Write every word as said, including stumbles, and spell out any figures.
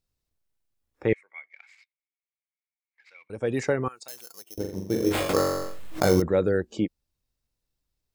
pay for podcasts. So, but if I do try to monetize it, I'm going to keep it completely separate. I would rather keep